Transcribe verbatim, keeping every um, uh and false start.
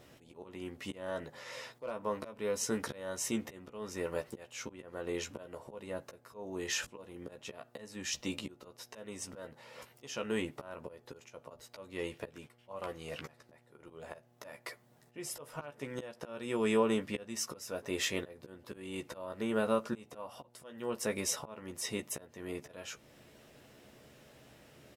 olimpián. Korábban Gabriel Szönkraján szintén bronzérmet nyert súlyemelésben, Henriette Kau és Florin Medja ezüstig jutott teniszben, és a női párbajtőr csapat tagjai pedig aranyérmeknek örülhettek. Christoph Harting nyerte a riói olimpia diszkoszvetésének döntőjét. A német atléta hatvannyolc egész harminchét centiméteres